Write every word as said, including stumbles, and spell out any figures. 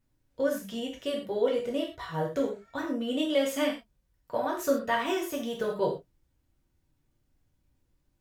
उस गीत के बोल इतने फालतू और मीनिंगलेस हैं। कौन सुनता है ऐसे गीतों को?